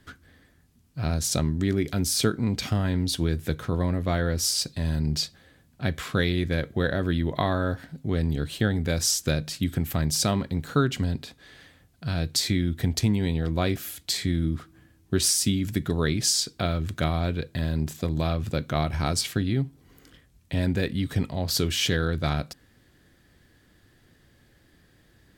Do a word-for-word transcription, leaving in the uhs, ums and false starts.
uh, some really uncertain times with the coronavirus. And I pray that wherever you are when you're hearing this, that you can find some encouragement uh, to continue in your life, to receive the grace of God and the love that God has for you, and that you can also share that.